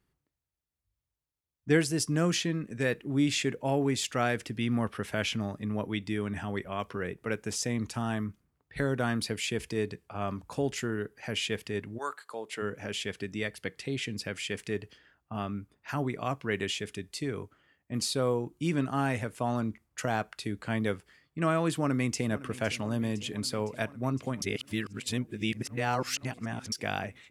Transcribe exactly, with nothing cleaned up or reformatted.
There's this notion that we should always strive to be more professional in what we do and how we operate. But at the same time, paradigms have shifted, um, culture has shifted, work culture has shifted, the expectations have shifted, um, how we operate has shifted too. And so even I have fallen trap to kind of, you know, I always want to maintain a professional image. And so at one point, the guy